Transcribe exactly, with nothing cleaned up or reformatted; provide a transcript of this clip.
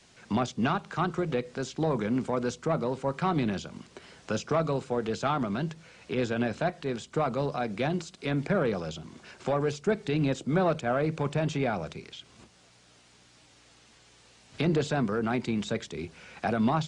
must not contradict the slogan for the struggle for communism. The struggle for disarmament is an effective struggle against imperialism, for restricting its military potentialities. In December nineteen sixty, at a Moscow